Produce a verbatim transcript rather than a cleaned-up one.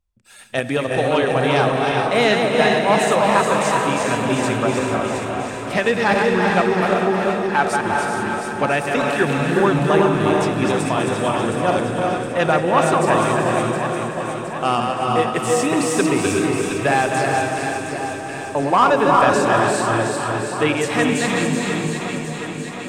and be able to pull all your money out. And that also happens to be an amazing recipe. Can it happen when you have one? Absolutely. But I think you're more likely to either find one or the other. And I will also tell you, um, it, it seems to me that a lot of investors, they tend to